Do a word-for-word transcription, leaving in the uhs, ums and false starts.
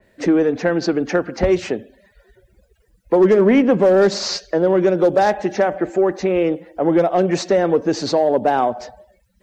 to it in terms of interpretation. But we're going to read the verse, and then we're going to go back to chapter fourteen, and we're going to understand what this is all about.